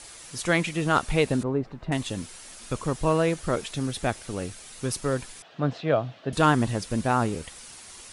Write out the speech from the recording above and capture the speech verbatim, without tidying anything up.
The stranger did not pay them the least attention, but Cropole approached him respectfully, whispered, "Monsieur, the diamond has been valued."